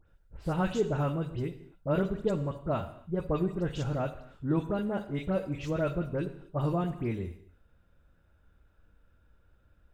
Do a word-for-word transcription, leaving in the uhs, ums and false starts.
सहाशे दहा मध्ये अरबच्या मक्का या पवित्र शहरात लोकांना एका ईश्वराबद्दल आवाहन केले.